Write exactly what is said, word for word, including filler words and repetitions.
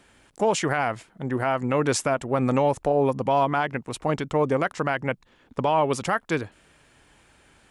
Of course you have, and you have noticed that when the north pole of the bar magnet was pointed toward the electromagnet, the bar was attracted.